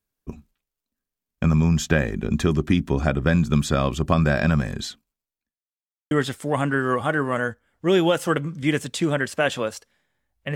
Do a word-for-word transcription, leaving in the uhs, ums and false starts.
And the moon stayed until the people had avenged themselves upon their enemies. He was a four hundred or one hundred runner, really was sort of viewed as a two hundred specialist.